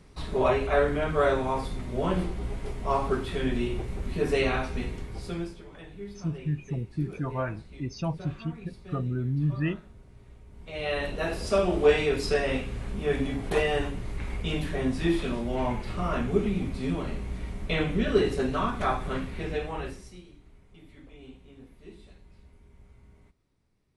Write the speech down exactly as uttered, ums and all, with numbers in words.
Well, I, I remember I lost one opportunity because they asked me, so Mister Institutions culturelles et scientifiques comme le musée. And that's a subtle way of saying, you know, you've been in transition a long time. What are you doing? And really, it's a knockout punch because they want to see if you're being inefficient.